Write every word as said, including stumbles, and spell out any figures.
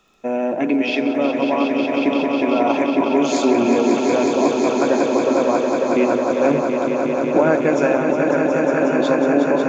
اجي من الجيم بقى طبعا اكيد كنت بحب الرز وال- والفراخ اكتر حاجه احب اكلها بعد التمرين، انت فاهم؟ وهكذا يعني.